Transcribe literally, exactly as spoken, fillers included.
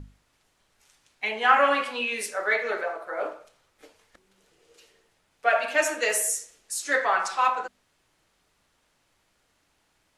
And not only can you use a regular Velcro, but because of this strip on top of the